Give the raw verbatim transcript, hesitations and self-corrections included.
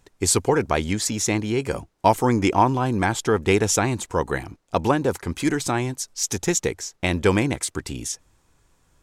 is supported by U C San Diego, offering the online Master of Data Science program, a blend of computer science, statistics, and domain expertise.